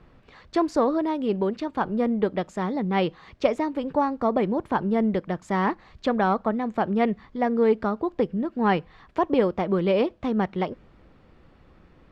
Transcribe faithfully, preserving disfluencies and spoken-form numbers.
Trong số hơn hai nghìn bốn trăm phạm nhân được đặc xá lần này, trại giam Vĩnh Quang có bảy mươi mốt phạm nhân được đặc xá, trong đó có năm phạm nhân là người có quốc tịch nước ngoài. Phát biểu tại buổi lễ, thay mặt lãnh